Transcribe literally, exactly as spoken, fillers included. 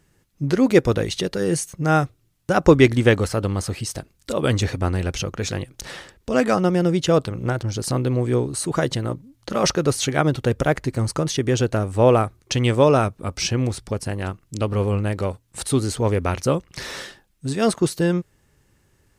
Drugie podejście to jest na zapobiegliwego sadomasochistę. To będzie chyba najlepsze określenie. Polega ono mianowicie o tym, na tym, że sądy mówią, słuchajcie, no troszkę dostrzegamy tutaj praktykę, skąd się bierze ta wola, czy nie wola, a przymus płacenia dobrowolnego, w cudzysłowie bardzo. W związku z tym